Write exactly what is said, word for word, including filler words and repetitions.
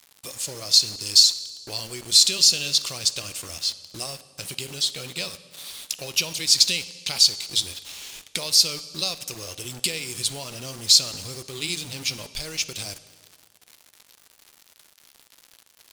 for us in this. While we were still sinners, Christ died for us. Love and forgiveness going together. Or John three sixteen, classic, isn't it? God so loved the world that he gave his one and only Son. Whoever believes in him shall not perish but have